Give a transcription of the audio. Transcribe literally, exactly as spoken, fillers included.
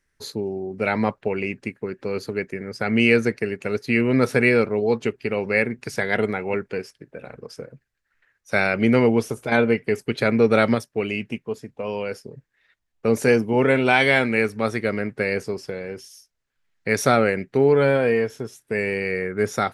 su drama político y todo eso que tiene. O sea, a mí es de que literal, si yo veo una serie de robots, yo quiero ver que se agarren a golpes, literal. O sea, o sea, a mí no me gusta estar de que escuchando dramas políticos y todo eso. Entonces, Gurren Lagann es básicamente eso, o sea, es, es aventura, es este